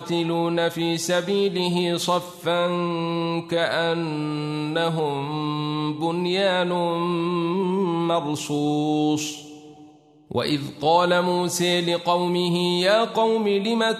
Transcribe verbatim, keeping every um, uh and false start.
يقاتلون في سبيله صفا كأنهم بنيان مرصوص. وإذ قال موسى لقومه يا قوم لم